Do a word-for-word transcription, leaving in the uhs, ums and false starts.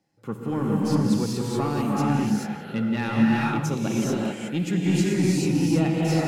Performance is what defines you, and now it's electric. Introducing C D X.